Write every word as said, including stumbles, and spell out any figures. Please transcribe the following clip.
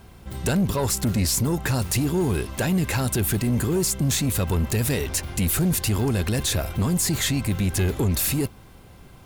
Dann brauchst du die Snowcard Tirol, deine Karte für den größten Skiverbund der Welt. Die fünf Tiroler Gletscher, neunzig Skigebiete und vier